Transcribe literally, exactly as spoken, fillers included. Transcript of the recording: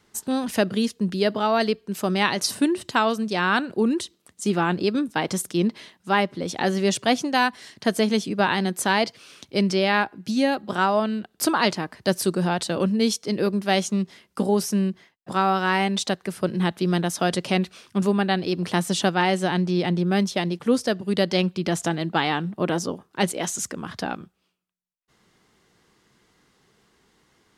verbrieften Bierbrauer lebten vor mehr als fünftausend Jahren und sie waren eben weitestgehend weiblich. Also wir sprechen da tatsächlich über eine Zeit, in der Bierbrauen zum Alltag dazu gehörte und nicht in irgendwelchen großen Brauereien stattgefunden hat, wie man das heute kennt und wo man dann eben klassischerweise an die, an die Mönche, an die Klosterbrüder denkt, die das dann in Bayern oder so als erstes gemacht haben.